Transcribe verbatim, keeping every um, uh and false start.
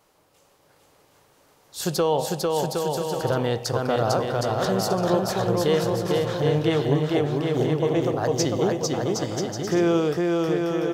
수저, 수저, 수저, 그 다음에 젓가락, 한 손으로 가게 하는 게 옳게 우리 예법에도 맞지, 맞지, 맞지. 그, 그,